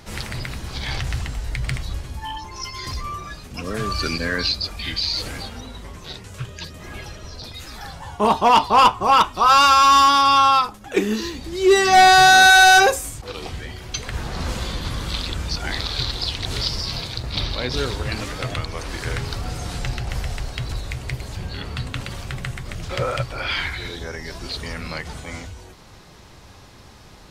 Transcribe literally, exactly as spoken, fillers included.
Where is the nearest piece? Yes! Why is there a random at my left egg? Uh, I really gotta get this game like thingy.